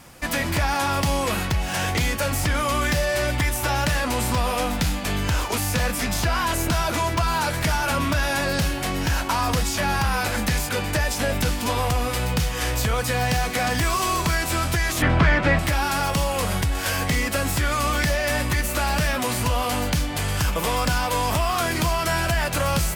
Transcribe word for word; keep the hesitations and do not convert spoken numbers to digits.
Ти каву і танцює під старе музло. У серці джаз, на губах карамель, а в очах дискотечне тепло. Тьотя, яка любить у тиші пити каву і танцює під старе музло. Вона